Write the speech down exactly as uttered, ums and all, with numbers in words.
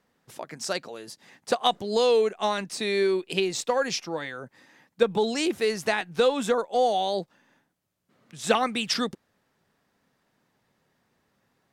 the fucking cycle is, to upload onto his Star Destroyer, the belief is that those are all zombie troopers.